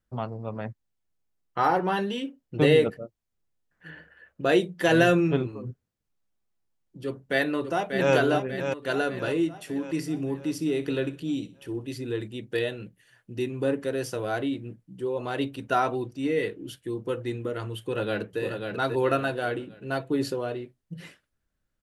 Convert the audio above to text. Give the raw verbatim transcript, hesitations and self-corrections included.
मानूंगा मैं। हार मान ली। तू ही देख बता। भाई, हम्म, कलम। बिल्कुल। जो पेन होता है अपनी कलम। अरे। कलम भाई, छोटी सी मोटी सी एक लड़की, छोटी सी लड़की पेन, दिन भर करे सवारी। जो हमारी किताब होती है उसके ऊपर दिन भर हम उसको रगड़ते हैं, ना घोड़ा ना गाड़ी ना कोई सवारी।